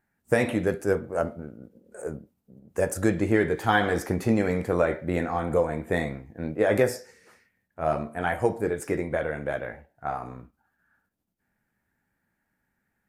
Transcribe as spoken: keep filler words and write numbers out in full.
Thank you. That uh, um, uh, that's good to hear. The time is continuing to like be an ongoing thing, and yeah, I guess, um, and I hope that it's getting better and better. Um,